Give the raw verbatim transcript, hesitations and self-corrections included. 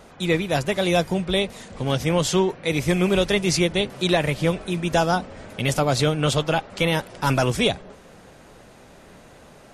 y bebidas de calidad cumple, como decimos, su edición número treinta y siete, y la región invitada en esta ocasión no es otra que Andalucía.